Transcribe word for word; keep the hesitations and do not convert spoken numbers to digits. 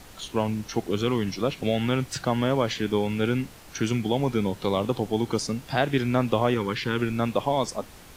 Marcus Brown çok özel oyuncular. Ama onların tıkanmaya başladığı, onların çözüm bulamadığı noktalarda Papaloucas'ın her birinden daha yavaş, her birinden daha az